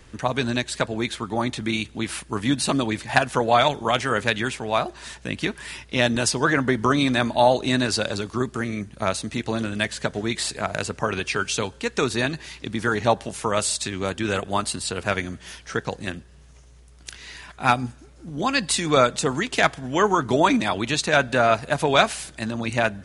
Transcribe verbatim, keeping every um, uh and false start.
And probably in the next couple of weeks, we're going to be, we've reviewed some that we've had for a while. Roger, I've had yours for a while. Thank you. And uh, so we're going to be bringing them all in as a, as a group, bringing uh, some people in in the next couple of weeks uh, as a part of the church. So get those in. It'd be very helpful for us to uh, do that at once instead of having them trickle in. Um, wanted to uh, to recap where we're going now. We just had uh, F O F, and then we had